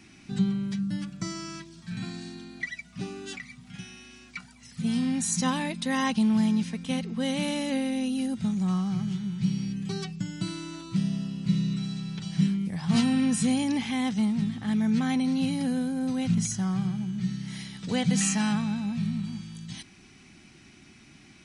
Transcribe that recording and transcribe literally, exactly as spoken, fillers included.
Things start dragging when you forget where you belong. Your home's in heaven, I'm reminding you with a song, with a song.